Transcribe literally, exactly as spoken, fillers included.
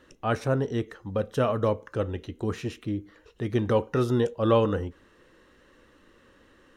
آشا نے ایک بچہ اڈاپٹ کرنے کی کوشش کی لیکن ڈاکٹرز نے الاؤ نہیں